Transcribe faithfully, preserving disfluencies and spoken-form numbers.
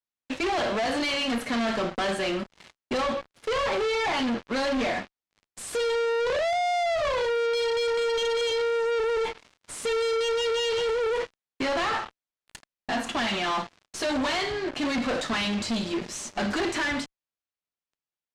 feel it resonating. It's kind of like a buzzing. You'll feel it here and really here. Sing, sing. Feel that? That's twang, y'all. So when can we put twang to use? A good time to